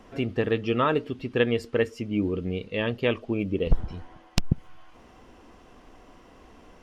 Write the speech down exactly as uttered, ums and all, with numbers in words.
Interregionali tutti i treni espressi diurni e anche alcuni diretti.